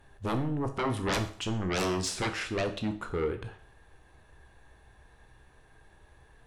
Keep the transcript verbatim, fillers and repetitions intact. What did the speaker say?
Then with those Roentgen rays searchlight you could